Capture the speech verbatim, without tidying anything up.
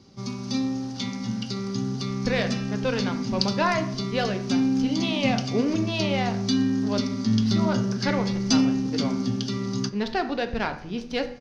Стресс, который нам помогает, делается сильнее, умнее. Вот, все хорошее самое соберем. И на что я буду опираться? Естественно.